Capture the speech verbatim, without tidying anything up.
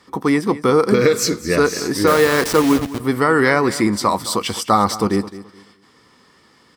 A couple of years ago, Burton. Burton, yes. So, so yeah, so we've, we've very rarely seen sort of such a star-studded